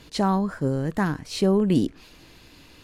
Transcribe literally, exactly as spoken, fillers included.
昭和大修理。